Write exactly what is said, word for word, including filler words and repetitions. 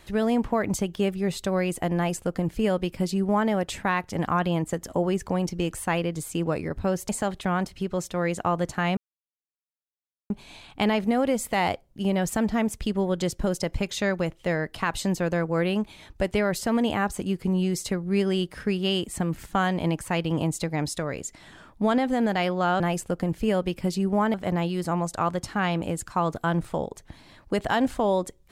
It's really important to give your stories a nice look and feel because you want to attract an audience that's always going to be excited to see what you're posting. I'm myself drawn to people's stories all the time. And I've noticed that, you know, sometimes people will just post a picture with their captions or their wording, but there are so many apps that you can use to really create some fun and exciting Instagram stories. One of them that I love, nice look and feel, because you want to, and I use almost all the time, is called Unfold. With Unfold,